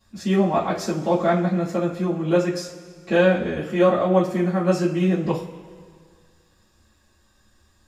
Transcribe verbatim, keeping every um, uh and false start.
فيهم على عكس المتوقع ان احنا نستخدم فيهم اللازكس كخيار اول في ان احنا ننزل بيه الضغط.